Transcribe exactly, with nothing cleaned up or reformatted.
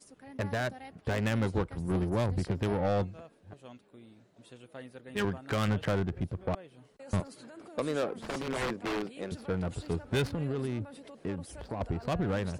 And that dynamic worked really well because they were all they were gonna try to defeat the Fly. Oh. Something, something always goes in certain episodes. This one really is sloppy. Sloppy writing.